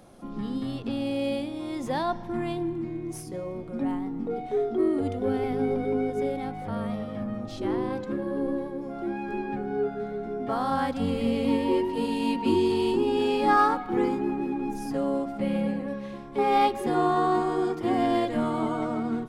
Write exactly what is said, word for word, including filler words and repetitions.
He is a prince so grand, who dwells in a fine chateau. But if he be a prince so fair, exalted all